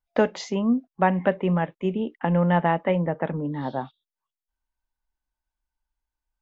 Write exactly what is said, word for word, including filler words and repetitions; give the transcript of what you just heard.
Tots cinc van patir martiri en una data indeterminada.